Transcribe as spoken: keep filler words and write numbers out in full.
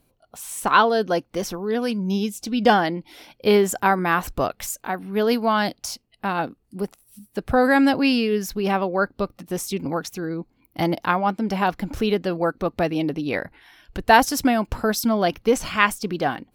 solid, like this really needs to be done, is our math books. I really want, uh, with the program that we use, we have a workbook that the student works through, and I want them to have completed the workbook by the end of the year. But that's just my own personal, like, this has to be done.